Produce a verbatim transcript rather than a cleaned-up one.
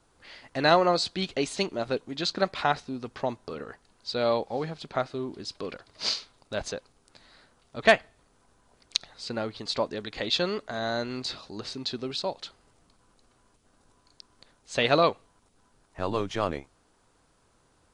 And now when I speak async method, we're just going to pass through the prompt builder. So all we have to pass through is builder. That's it. Okay. So now we can start the application and listen to the result. Say hello. Hello, Johnny.